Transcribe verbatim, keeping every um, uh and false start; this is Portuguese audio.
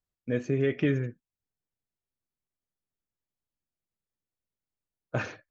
Nesse requisito.